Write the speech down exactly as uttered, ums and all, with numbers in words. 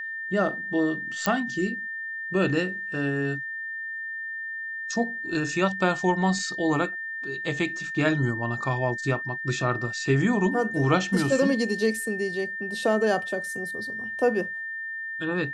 Ya bu sanki böyle e, çok e, fiyat performans olarak e, efektif gelmiyor bana kahvaltı yapmak dışarıda. Seviyorum, Ha, d- dışarı mı uğraşmıyorsun. gideceksin diyecektim. Dışarıda yapacaksınız o zaman. Tabii. Evet.